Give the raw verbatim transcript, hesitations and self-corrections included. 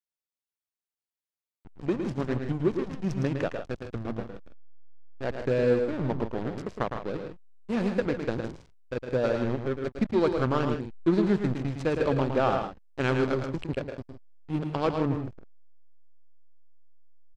Lynn is wondering who wrote his makeup at the moment. That, uh, we're in multiple points, probably. Yeah, I think that makes sense. That, uh, you know, like people like Hermione, it was interesting because he said, oh my god. And I was, I was thinking that the odd one,